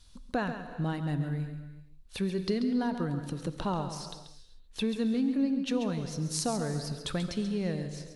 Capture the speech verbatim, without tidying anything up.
Back, my memory, through the dim labyrinth of the past, through the mingling joys and sorrows of twenty years.